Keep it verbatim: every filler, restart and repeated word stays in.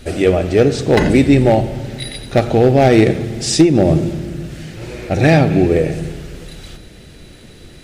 evanđelskog vidimo kako ovaj Simon reaguje